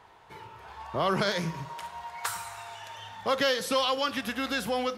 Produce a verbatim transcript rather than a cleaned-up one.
All right. Okay, so I want you to do this one with